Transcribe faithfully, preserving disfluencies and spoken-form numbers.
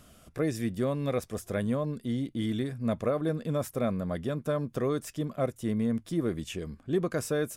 произведен, распространен и или направлен иностранным агентом Троицким Артемием Кивовичем, либо касается